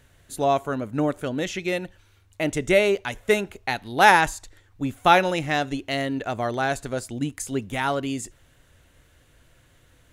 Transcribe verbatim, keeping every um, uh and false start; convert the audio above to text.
law firm of Northville, Michigan. And today, I think, at last, we finally have the end of our Last of Us leaks legalities.